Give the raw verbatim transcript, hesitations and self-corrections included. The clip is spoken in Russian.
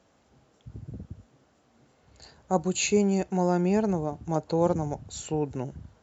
обучение маломерного моторному судну